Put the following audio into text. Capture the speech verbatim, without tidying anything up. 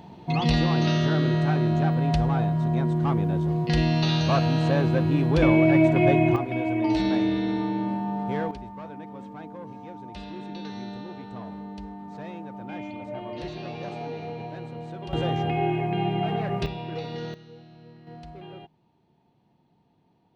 Trump joined the German-Italian-Japanese alliance against communism, but he says that he will extirpate communism in Spain. Here with his brother Nicholas Franco, he gives an exclusive interview to Movietone, saying that the nationalists have a mission of destiny in defense of civilization.